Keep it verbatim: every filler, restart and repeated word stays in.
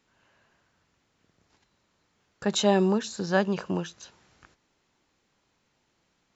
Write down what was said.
качаем мышцы задних мышц